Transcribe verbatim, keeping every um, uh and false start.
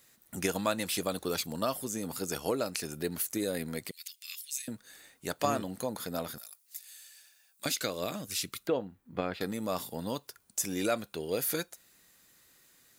גרמניה עם שבע נקודה שמונה אחוזים, אחרי זה הולנד, שזה די מפתיע, עם כמעט ארבעה אחוזים, יפן, הונג קונג, וכן הלאה, וכן הלאה. מה שקרה זה שפתאום בשנים האחרונות צלילה מטורפת